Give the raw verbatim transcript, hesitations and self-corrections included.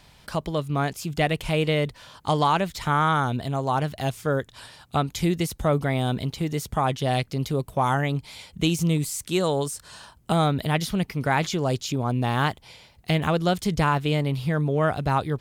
couple of months. You've dedicated a lot of time and a lot of effort um, to this program and to this project and to acquiring these new skills. Um, and I just want to congratulate you on that. And I would love to dive in and hear more about your